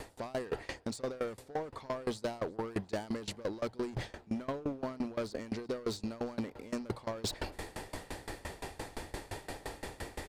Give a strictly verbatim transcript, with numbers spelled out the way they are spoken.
fire. And so there were four cars that were damaged, but luckily no one was injured. There was no one in the cars.